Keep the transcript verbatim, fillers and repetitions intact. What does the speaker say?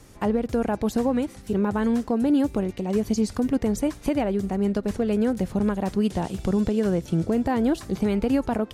Alberto Raposo Gómez firmaban un convenio por el que la diócesis complutense cede al Ayuntamiento pezueleño de forma gratuita y por un periodo de cincuenta años el cementerio parroquial